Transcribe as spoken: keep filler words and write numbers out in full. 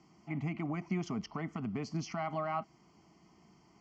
You can take it with you, so it's great for the business traveler out.